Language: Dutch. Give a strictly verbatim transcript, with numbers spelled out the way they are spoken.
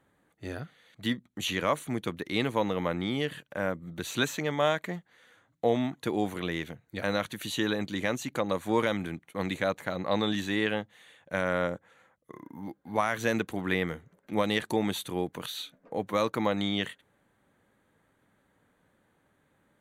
Ja. Die giraf moet op de een of andere manier uh, beslissingen maken om te overleven. Ja. En artificiële intelligentie kan dat voor hem doen. Want die gaat gaan analyseren uh, waar zijn de problemen? Wanneer komen stropers? Op welke manier